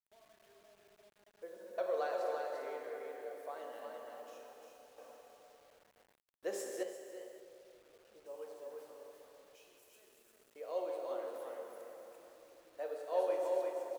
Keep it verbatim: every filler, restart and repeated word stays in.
This is it. He's always always He always wanted to find. That was always always